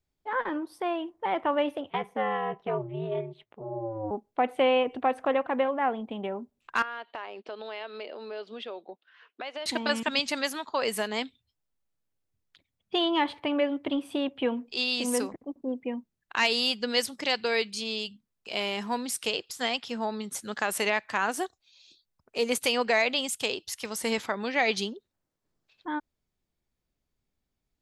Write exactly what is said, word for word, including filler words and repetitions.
Ah, não sei. É, talvez sim. Essa que eu vi, é, tipo, pode ser, tu pode escolher o cabelo dela, entendeu? Ah, tá. Então não é a me- o mesmo jogo. Mas acho que é É. basicamente a mesma coisa, né? Sim, acho que tem o mesmo princípio. Tem o mesmo Isso. princípio. Aí, do mesmo criador de é, Homescapes, né? Que Home, no caso, seria a casa. Eles têm o Gardenscapes, que você reforma o jardim. Ah,